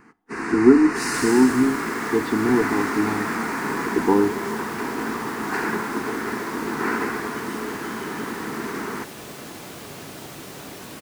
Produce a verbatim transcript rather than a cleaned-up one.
The wind told me what you know about life, the boy.